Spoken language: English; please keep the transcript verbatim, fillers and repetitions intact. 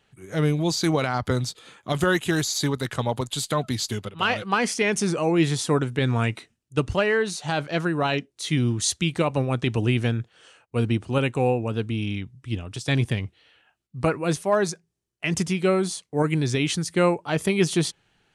I mean, we'll see what happens. I'm very curious to see what they come up with. Just don't be stupid about my, it. My stance has always just sort of been like, the players have every right to speak up on what they believe in, whether it be political, whether it be, you know, just anything. But as far as entity goes, organizations go, I think it's just